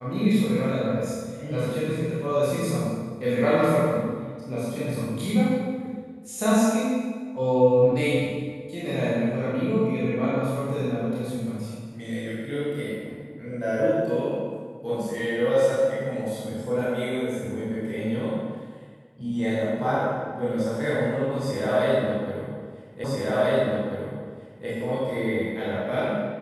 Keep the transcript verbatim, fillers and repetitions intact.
A mí su rival era Messi. Las opciones que te puedo decir son el rival más fuerte. Las opciones son Kiba, Sasuke o Neji. ¿Quién era el mejor amigo y rival más fuerte de Naruto en su infancia? Mira, yo creo que Naruto consideró a Sasuke como su mejor amigo desde muy pequeño y a la par, bueno, Sasuke aún no lo consideraba él, ¿no? Pero consideraba él, ¿no? Pero es como que a la par